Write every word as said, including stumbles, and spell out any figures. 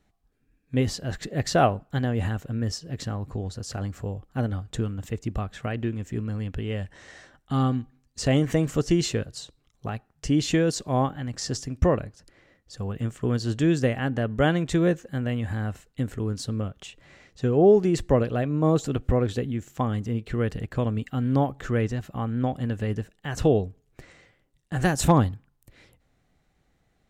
Miss Excel. I know you have a Miss Excel course that's selling for, I don't know, two hundred fifty bucks, right? Doing a few million per year. Um, same thing for t-shirts. Like t-shirts are an existing product. So what influencers do is they add their branding to it, and then you have influencer merch. So all these products, like most of the products that you find in the curator economy, are not creative, are not innovative at all. And that's fine.